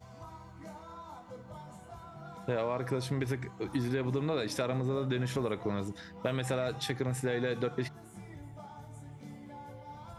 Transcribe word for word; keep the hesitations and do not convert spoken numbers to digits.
Ya o arkadaşım bir tık üzülüyor bu durumda da işte aramızda da dönüşlü olarak kullanırız. Ben mesela Çakır'ın silahıyla dört beş